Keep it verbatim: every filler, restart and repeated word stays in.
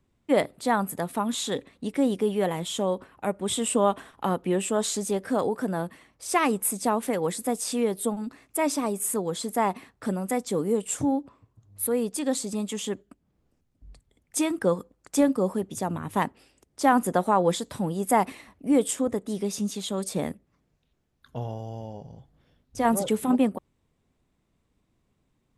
月这样子的方式，一个一个月来收，而不是说，呃，比如说十节课，我可能下一次交费我是在七月中，再下一次我是在可能在九月初，所以这个时间就是间隔间隔会比较麻烦。这样子的话，我是统一在月初的第一个星期收钱，哦，这样子那就方便管。